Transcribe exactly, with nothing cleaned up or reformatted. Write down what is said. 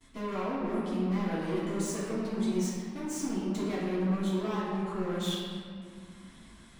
They were all working merrily at their several duties and singing together in the most lively chorus.